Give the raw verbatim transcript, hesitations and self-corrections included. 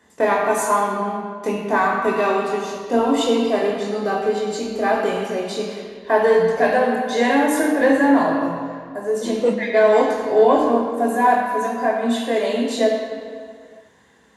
Pra passar um tentar pegar outro de tão cheio que era de não dar pra gente entrar dentro. A gente cada cada dia era uma surpresa nova. Às vezes tinha que pegar outro outro, fazer a fazer um caminho diferente.